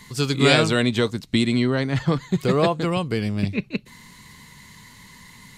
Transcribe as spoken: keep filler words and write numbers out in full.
To the ground. Yeah, is there any joke that's beating you right now? They're all they're all beating me.